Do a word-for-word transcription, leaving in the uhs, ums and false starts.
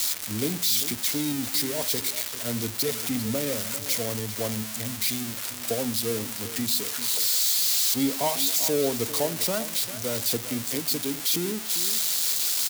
links between Chaotic and the Deputy Mayor joining one Eugene Bonzo Medusa. We asked for the contract that had been entered into